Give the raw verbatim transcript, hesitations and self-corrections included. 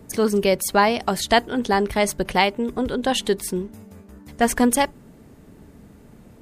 Arbeitslosengeld zwei aus Stadt und Landkreis begleiten und unterstützen. Das Konzept